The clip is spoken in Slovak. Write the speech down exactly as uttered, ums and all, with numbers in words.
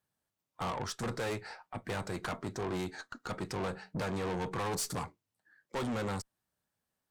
a o štvrtej a piatej kapitoli, kapitole Danielovo proroctva. Poďme na